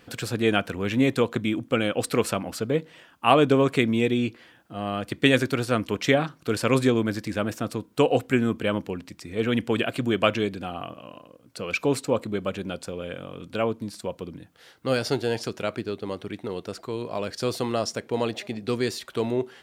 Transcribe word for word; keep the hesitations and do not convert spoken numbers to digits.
to, čo sa deje na trhu. Že nie je to akoby úplne ostrov sám o sebe, ale do veľkej miery uh, tie peniaze, ktoré sa tam točia, ktoré sa rozdielujú medzi tých zamestnancov, to ovplyvňujú priamo politici. Hej, že oni povedia, aký bude budžet na celé školstvo, aký bude budžet na celé zdravotníctvo a podobne. No ja som ťa nechcel trápiť touto maturitnou otázkou, ale chcel som nás tak pomaličky doviesť k tomu,